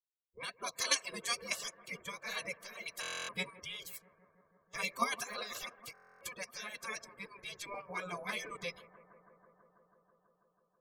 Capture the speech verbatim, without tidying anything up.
neɗɗo kala ene jogii hakke jogaade kayitaaji binndiiji hay gooto alaa hakke tude kayitaaji binndiiji mum walla waylude ɗi